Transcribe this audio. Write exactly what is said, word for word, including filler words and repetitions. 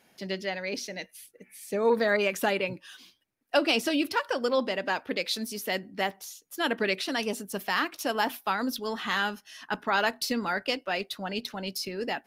to generation. It's it's so very exciting. Okay, so you've talked a little bit about predictions. You said that it's not a prediction. I guess it's a fact. Aleph Farms will have a product to market by twenty twenty-two. That